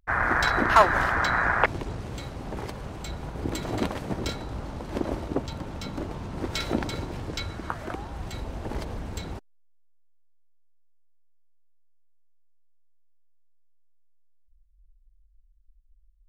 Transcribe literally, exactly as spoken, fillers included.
حول.